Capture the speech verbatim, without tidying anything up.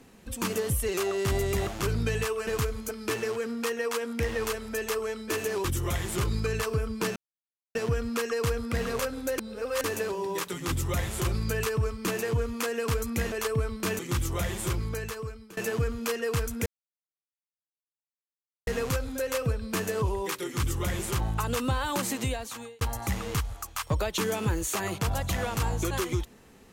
Twitter say Wembele, Wembele, Wembele, Wembele, Wembele, Wembele, oh, to rise, Wembele, Wembele, Wembele, Wembele, Wembele, Wembele, oh, get to you to rise, Wembele, Wembele, Wembele, Wembele, Wembele, you to rise, Wembele, Wembele, Wembele, Wembele, Wembele, Wembele, oh, get to you to rise. I know my own city as we. Okachira man sign, Okachira man sign.